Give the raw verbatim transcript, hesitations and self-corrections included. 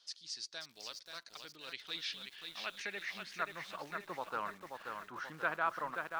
systém voleb tak, aby byl rychlejší, ale především snadno auditovatelný. Tuším tehdy pro